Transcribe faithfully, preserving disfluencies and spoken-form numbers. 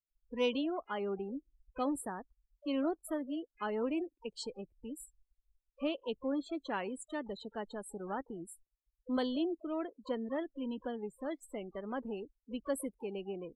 Radio iodine कंसात किरणोत्सर्गी iodine एकशे एकतीस हे एकोणीसशे चाळीसच्या दशकाच्या सुरुवातीस मल्लिन्क्रोड जनरल क्लिनिकल रिसर्च सेंटरमध्ये विकसित केले गेले.